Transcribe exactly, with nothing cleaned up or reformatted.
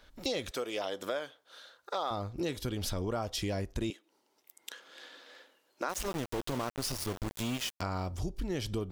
Niektorí aj dve a niektorým sa uráči aj tri. Následne potom, ako sa zobudíš a vhupneš do